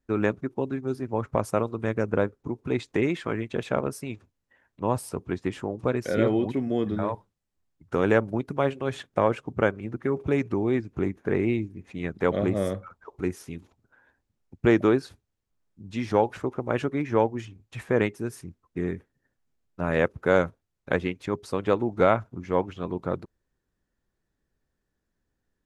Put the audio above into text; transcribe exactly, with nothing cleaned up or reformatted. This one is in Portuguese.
Eu lembro que quando os meus irmãos passaram do Mega Drive pro PlayStation, a gente achava assim, nossa, o PlayStation um Era parecia muito outro mundo, né? legal. Então ele é muito mais nostálgico pra mim do que o Play dois, o Play três, enfim, até o Play, Aham. até o Play cinco. O Play dois de jogos foi o que eu mais joguei jogos diferentes assim, porque na época a gente tinha a opção de alugar os jogos na locadora.